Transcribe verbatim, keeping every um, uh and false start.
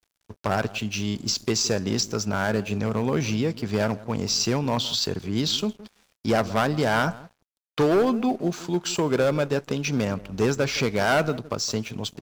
por parte de especialistas na área de neurologia que vieram conhecer o nosso serviço e avaliar todo o fluxograma de atendimento, desde a chegada do paciente no hospital,